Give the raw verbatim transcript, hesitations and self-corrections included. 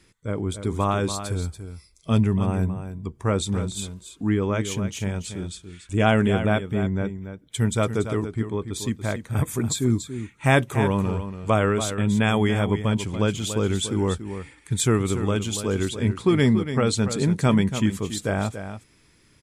that was that devised, was devised to, to undermine, undermine the president's, president's re-election, re-election chances. chances. The irony, the irony of that of being that, being that it turns out turns that there were people at the C PAC conference who had coronavirus, and now we have a bunch of legislators who are conservative legislators, including the president's incoming chief of staff,